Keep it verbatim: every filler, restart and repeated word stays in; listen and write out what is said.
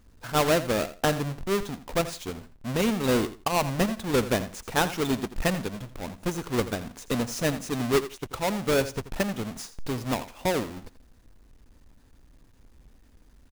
However, an important question, namely, are mental events causally dependent upon physical events in a sense in which the converse dependence does not hold?